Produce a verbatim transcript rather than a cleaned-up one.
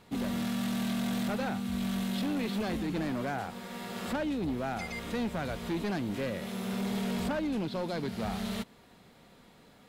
みたいな。ただ注意しないといけないのが、左右にはセンサーがついてないんで、左右の障害物は